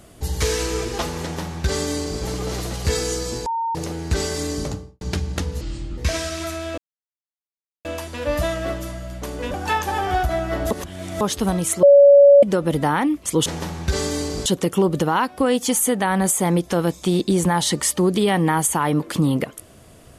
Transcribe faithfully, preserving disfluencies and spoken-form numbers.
Poštovani slušatelji, dobar dan. Slušate Klub dva koji će se danas emitovati iz našeg studija na Sajmu knjiga.